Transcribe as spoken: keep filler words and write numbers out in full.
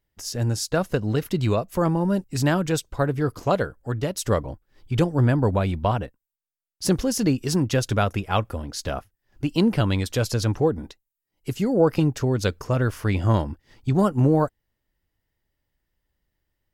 and the stuff that lifted you up for a moment is now just part of your clutter or debt struggle. You don't remember why you bought it. Simplicity isn't just about the outgoing stuff. The incoming is just as important. If you're working towards a clutter-free home, you want more